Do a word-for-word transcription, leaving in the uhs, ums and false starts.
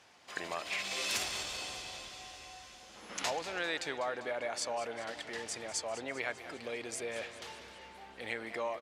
pretty much. I wasn't really too worried about our side and our experience in our side. I knew we had good leaders there in who we got.